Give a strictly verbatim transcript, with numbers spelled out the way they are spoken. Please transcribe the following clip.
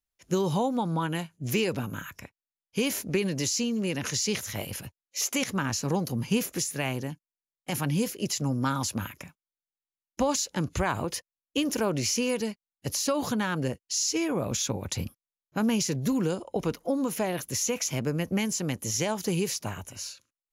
wil homomannen weerbaar maken. H I V binnen de scene weer een gezicht geven. Stigma's rondom H I V bestrijden en van H I V iets normaals maken. Posh en Proud introduceerden het zogenaamde zero sorting, waarmee ze doelen op het onbeveiligde seks hebben met mensen met dezelfde H I V-status.